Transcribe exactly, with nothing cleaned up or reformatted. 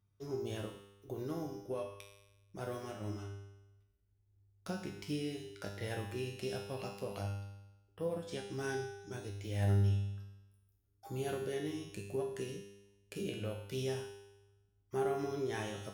omyero gunong gwok marom aroma. Ka gitye ka terogi ki apoka apoka turo cik man ma gityeroni. Myero bene kigwokgi ki i lok piya maromo nyayo